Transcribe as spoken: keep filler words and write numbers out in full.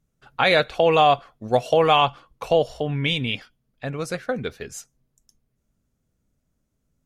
Ayatollah Ruhollah Khomeini and was a friend of his.